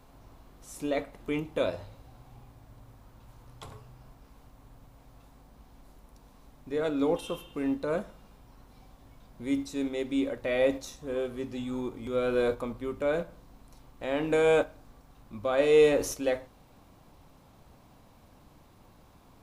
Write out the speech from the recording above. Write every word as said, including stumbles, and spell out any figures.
select printer. There are lots of printer which may be attached uh, with you your uh, computer, and uh, by select